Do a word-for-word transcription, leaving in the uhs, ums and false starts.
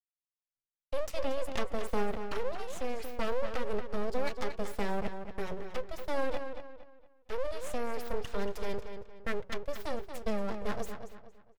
In today's episode, I'm going to share some of an older episode from episode, I'm going to share some content from episode two that was